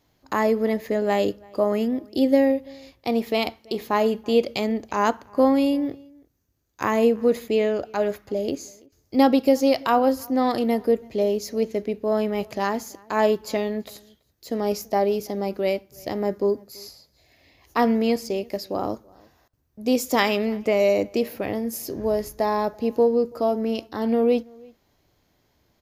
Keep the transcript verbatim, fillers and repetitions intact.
I wouldn't feel like going either. And if I, if I did end up going, I would feel out of place. No, because I was not in a good place with the people in my class. I turned to my studies and my grades and my books and music as well. This time the difference was that people would call me unoriginal.